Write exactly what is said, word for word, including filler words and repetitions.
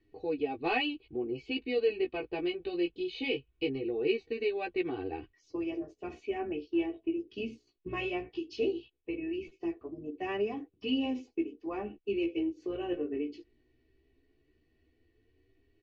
Coyabay, municipio del departamento de Quiché, en el oeste de Guatemala. Soy Anastasia Mejía Triquis Maya Quiché, periodista comunitaria, guía espiritual y defensora de los derechos.